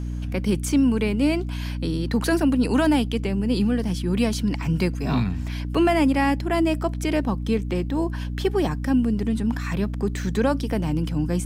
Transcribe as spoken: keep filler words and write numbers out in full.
그러니까 데친물에는 이 독성 성분이 우러나 있기 때문에 이 물로 다시 요리하시면 안 되고요. 음. 뿐만 아니라 토란의 껍질을 벗길 때도 피부 약한 분들은 좀 가렵고 두드러기가 나는 경우가 있습니다.